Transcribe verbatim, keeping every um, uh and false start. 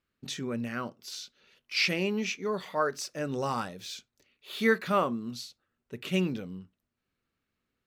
to announce. Change your hearts and lives. Here comes the kingdom